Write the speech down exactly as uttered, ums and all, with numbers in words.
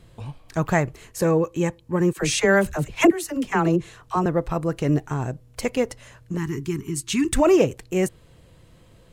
Okay, so, yep, running for sheriff of Henderson County on the Republican uh, ticket. And that, again, is June twenty-eighth is